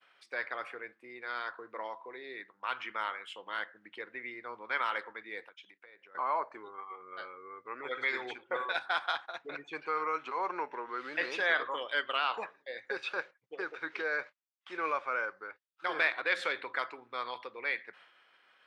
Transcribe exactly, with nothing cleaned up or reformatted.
bistecca alla fiorentina con i broccoli, non mangi male, insomma, ecco, un bicchiere di vino non è male come dieta, c'è di peggio. Ecco. Ah, ottimo, eh, probabilmente spendi cento euro al giorno, probabilmente. Eh certo, però... è bravo. Eh. Cioè, perché chi non la farebbe? No, eh. beh, adesso hai toccato una nota dolente.